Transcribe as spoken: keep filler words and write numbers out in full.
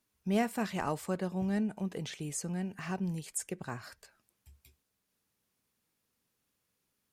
Mehrfache Aufforderungen und Entschließungen haben nichts gebracht.